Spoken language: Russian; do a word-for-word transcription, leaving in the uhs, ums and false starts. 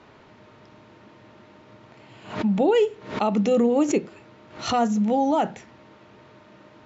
бой абдурозик хасбулат